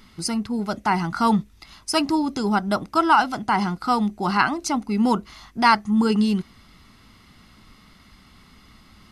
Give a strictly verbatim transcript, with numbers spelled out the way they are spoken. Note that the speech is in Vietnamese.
doanh thu vận tải hàng không. Doanh thu từ hoạt động cốt lõi vận tải hàng không của hãng trong quý một đạt mười nghìn